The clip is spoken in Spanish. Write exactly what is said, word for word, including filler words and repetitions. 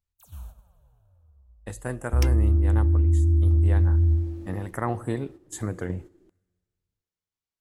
Está enterrado en Indianápolis, Indiana, en el Crown Hill Cemetery.